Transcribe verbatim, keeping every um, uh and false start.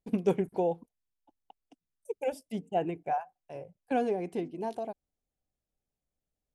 놀고 그럴 수도 있지 않을까. 예. 그런 생각이 들긴 하더라